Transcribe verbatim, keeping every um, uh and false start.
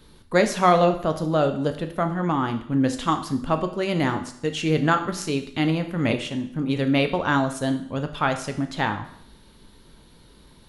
Grace Harlow felt a load lifted from her mind when Miss Thompson publicly announced that she had not received any information from either Mabel Allison or the Pi Sigma Tau.